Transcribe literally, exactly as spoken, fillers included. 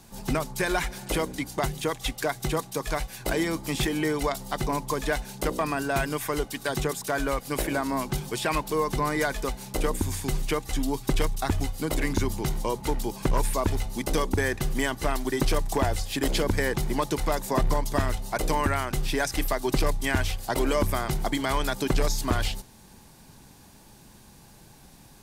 Nutella, chop dikpa, chop chica, chop toka. Aye o kin shelewa, akon koja. Chop amala, no follow Peter, chop scallop, no filament. Oshama pe wagon yato. Chop fufu, chop tuwo, chop akpu, no drink zobo, or bobo, or fabo. We top bed, me and Pam, we dey chop quaffs, she dey chop head. The motor park for a compound, I turn round. She ask if I go chop nyash, I go love am. I be my own, I to just smash.